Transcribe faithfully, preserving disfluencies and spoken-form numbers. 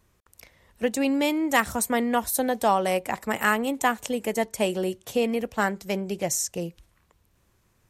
Rydw i'n mynd achos mae'n noson Nadolig ac mae angen dathlu gyda'r teulu cyn i'r plant fynd i gysgu.